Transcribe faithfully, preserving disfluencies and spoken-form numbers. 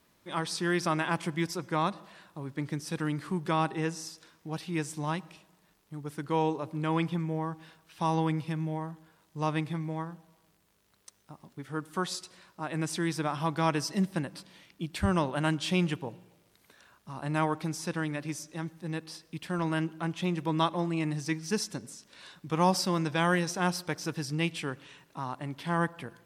Our series on the attributes of God, uh, we've been considering who God is, what He is like, you know, with the goal of knowing Him more, following Him more, loving Him more. Uh, we've heard first uh, in the series about how God is infinite, eternal, and unchangeable. Uh, and now we're considering that He's infinite, eternal, and unchangeable not only in His existence, but also in the various aspects of His nature uh, and character.